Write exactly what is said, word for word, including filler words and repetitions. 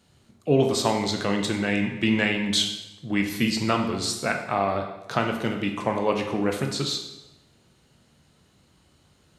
all of the songs are going to name be named with these numbers that are kind of going to be chronological references.